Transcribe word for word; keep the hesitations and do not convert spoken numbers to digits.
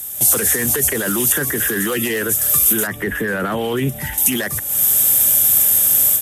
presente que la lucha que se dio ayer, la que se dará hoy y la